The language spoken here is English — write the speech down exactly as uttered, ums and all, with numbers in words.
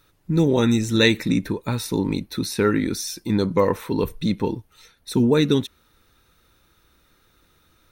No one is likely to hassle me too serious in a bar full of people, so why don't you...